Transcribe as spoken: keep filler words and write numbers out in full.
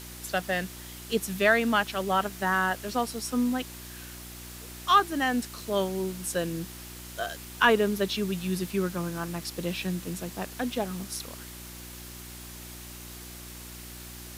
stuff in. It's very much a lot of that. There's also some like odds and ends clothes and uh, items that you would use if you were going on an expedition, things like that. A general store.